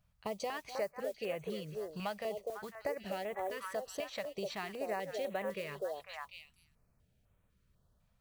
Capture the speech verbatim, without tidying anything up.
अजातशत्रु के अधीन मगध उत्तर भारत का सबसे शक्तिशाली राज्य बन गया।